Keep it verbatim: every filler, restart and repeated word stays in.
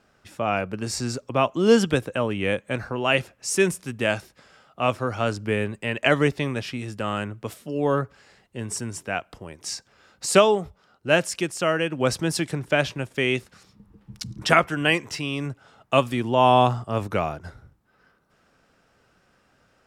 But this is about Elizabeth Elliot and her life since the death of her husband and everything that she has done before and since that point. So let's get started. Westminster Confession of Faith, chapter nineteen of the Law of God.